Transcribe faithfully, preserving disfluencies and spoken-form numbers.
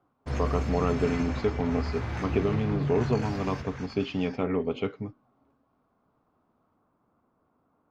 Fakat morallerinin yüksek olması, Makedonya'nın zor zamanları atlatması için yeterli olacak mı?